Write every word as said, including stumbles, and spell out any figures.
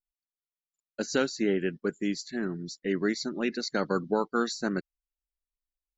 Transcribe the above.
Associated with these tombs, a recently discovered workers' cemetery.